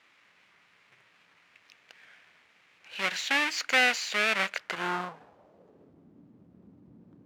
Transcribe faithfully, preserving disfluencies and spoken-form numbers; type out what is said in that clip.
Херсонская, сорок три.